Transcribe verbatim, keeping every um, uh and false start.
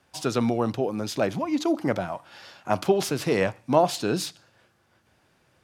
masters are more important than slaves. What are you talking about? And Paul says here, masters,